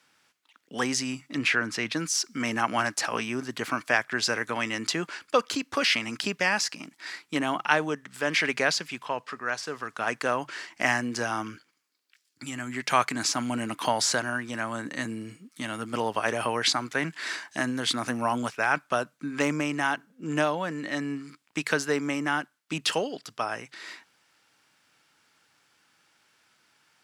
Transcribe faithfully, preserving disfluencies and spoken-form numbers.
Lazy insurance agents may not want to tell you the different factors that are going into, but keep pushing and keep asking. You know, I would venture to guess if you call Progressive or Geico and, um, you know, you're talking to someone in a call center, you know, in, in, you know, the middle of Idaho or something, and there's nothing wrong with that, but they may not know and, and because they may not be told by